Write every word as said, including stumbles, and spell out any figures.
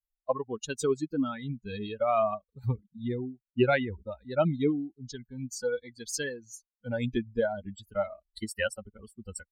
Apropo, ce ați auzit înainte era eu, era eu, da, eram eu încercând să exersez înainte de a înregistra chestia asta pe care o ascultați acum.